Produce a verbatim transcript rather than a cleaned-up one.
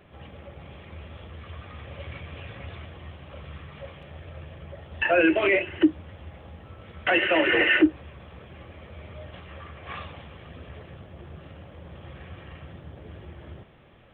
El bogue. Ahí estamos.